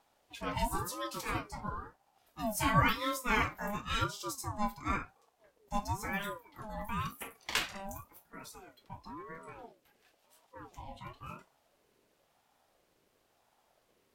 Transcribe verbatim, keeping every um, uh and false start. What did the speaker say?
try to be retractable, and so I use that on the edge just to lift up the design a little bit, and of course I have to put down my page right here.